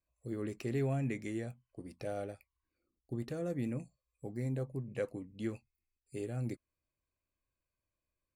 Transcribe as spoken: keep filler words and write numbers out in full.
oyolekere Wandegeya ku bitaala. Ku bitaala bino ogenda kudda ku ddyo era nga